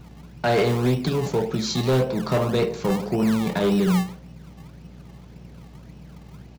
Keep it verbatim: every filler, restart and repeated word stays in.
I am waiting for Priscilla to come back from Coney Island.